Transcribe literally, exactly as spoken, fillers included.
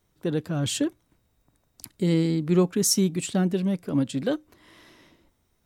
karşı e, bürokrasiyi güçlendirmek amacıyla